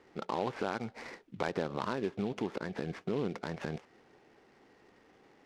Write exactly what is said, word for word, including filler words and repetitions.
Aussagen bei der Wahl des Notrufs eins eins null und eins eins